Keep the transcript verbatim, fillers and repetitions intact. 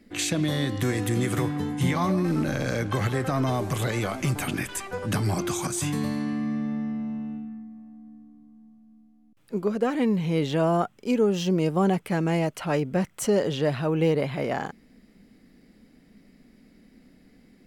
شمع دوی دونی ورو یان گهلیدانا برای اینترنت دما دخوازی. گهدارن هجا ایرو جمیوان کمای تایبت جهولیره هیا.